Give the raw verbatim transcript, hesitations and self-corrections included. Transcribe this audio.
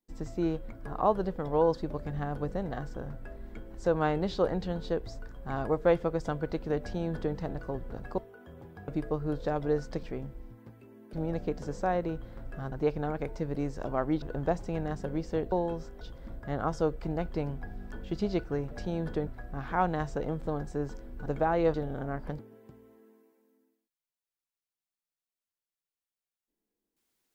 To see uh, all the different roles people can have within NASA. So my initial internships uh, were very focused on particular teams doing technical uh, people whose job it is to communicate to society uh, the economic activities of our region, investing in NASA research goals, and also connecting strategically teams doing uh, how NASA influences the value of in our country.